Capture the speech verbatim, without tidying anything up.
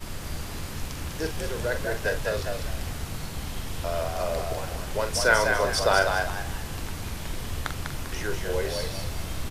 This is a record that does uh, uh, one, one sound, one style. Is your voice.